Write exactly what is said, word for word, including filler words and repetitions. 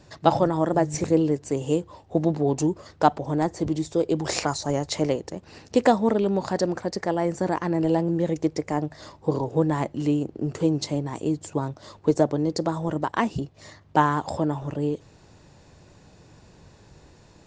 ba kgona hore ba tshireletsehe ho bobodu kapo hona tshebediso e bohlaswa ya tjhelete. Ke ka hore le mokga Democratic Alliance re ananelang mme re ketekang hore hona le ntho e ntjha ena e tswang ho etsa bonnete ba hore baahi ba kgona hore